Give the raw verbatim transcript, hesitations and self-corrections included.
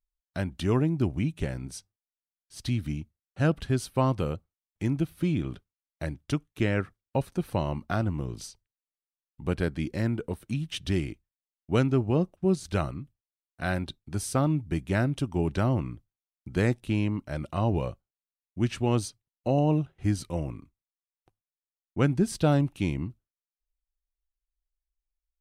and during the weekends, Stevie helped his father in the field and took care of the farm animals. But at the end of each day, when the work was done and the sun began to go down, there came an hour which was all his own. When this time came,